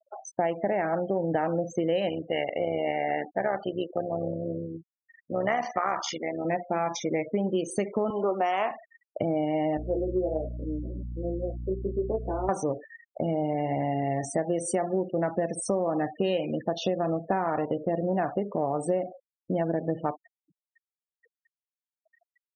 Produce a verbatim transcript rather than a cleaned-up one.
stai creando un danno silente, eh, però ti dico non, non è facile, non è facile, quindi secondo me, eh, voglio dire, nel mio specifico caso, eh, se avessi avuto una persona che mi faceva notare determinate cose, mi avrebbe fatto